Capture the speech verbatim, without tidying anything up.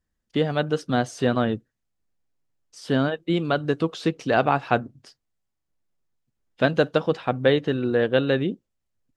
فيها مادة اسمها السيانايد. السيانايد دي مادة توكسيك لأبعد حد. فأنت بتاخد حباية الغلة دي،